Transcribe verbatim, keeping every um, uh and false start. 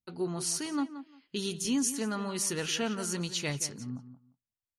дорогому сыну, единственному и совершенно замечательному.